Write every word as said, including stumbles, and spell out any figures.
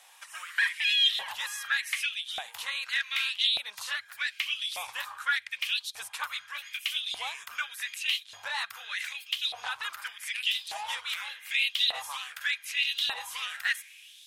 Get smacked silly. Kane M I A and check wet bullies. That cracked the Dutch cause Curry broke the Philly. What? Nose at ten. Bad boy. Hope no. Now them dudes again. Yeah, we hold Van Dennis. Big Ten letters. S